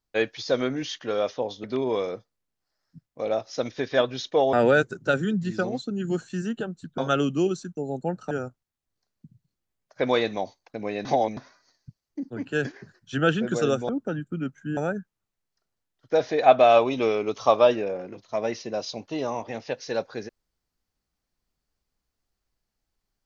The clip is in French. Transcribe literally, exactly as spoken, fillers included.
Et puis ça me muscle à force de dos. Euh, voilà, ça me fait faire du sport, Ah ouais, t- t'as vu une disons. différence au niveau physique, un petit peu mal au dos aussi de temps en temps le travail? euh, Très moyennement. Très moyennement. Ok. J'imagine Très que ça doit faire moyennement. ou pas du tout depuis. Ouais. Tout à fait. Ah bah oui, le, le travail, euh, le travail, c'est la santé, hein. Rien faire, c'est la préserver.